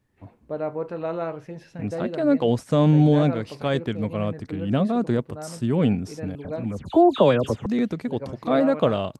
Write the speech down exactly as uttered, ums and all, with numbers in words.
さっきはなんかおっさんもなんか控えてるのかなっていうけど、田舎だとやっぱ強いんですね。でも福岡はやっぱそれで言うと結構都会だから